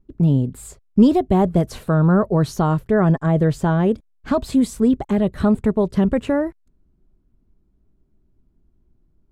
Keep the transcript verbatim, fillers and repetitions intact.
needs. Need a bed that's firmer or softer on either side? Helps you sleep at a comfortable temperature?